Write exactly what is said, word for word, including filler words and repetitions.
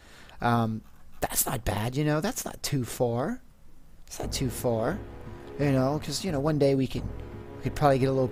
Um, that's not bad, you know. That's not too far. It's not too far, you know, because, you know, one day we could, we could probably get a little